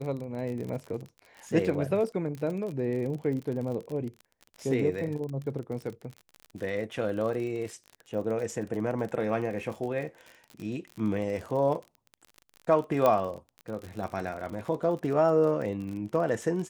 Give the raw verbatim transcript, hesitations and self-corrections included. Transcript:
Hollow y demás cosas. Sí, de hecho, bueno. me estabas comentando de un jueguito llamado Ori, que sí, yo de... tengo uno que otro concepto. De hecho, el Ori es, yo creo que es el primer Metroidvania que yo jugué y me dejó cautivado, creo que es la palabra. Me dejó cautivado en toda la esencia